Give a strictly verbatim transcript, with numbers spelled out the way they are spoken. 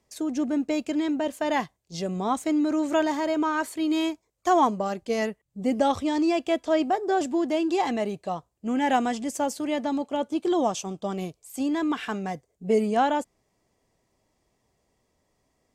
سوجو بن پیکرنین برفره جمافن مروف را لهرما عفرینه توان بار کرد. دی داخیانیه که تایبت داشت بود دنگی امریکا. نونر مجلس سوریا دموکراتیک لواشنطنه سینه محمد بریار